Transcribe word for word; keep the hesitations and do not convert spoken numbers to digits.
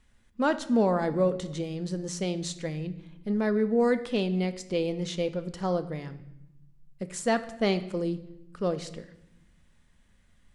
Much more I wrote to James in the same strain, and my reward came next day in the shape of a telegram. Accept thankfully, Cloyster.